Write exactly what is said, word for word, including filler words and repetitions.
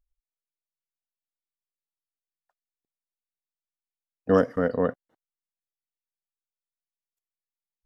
Ouais, ouais, ouais.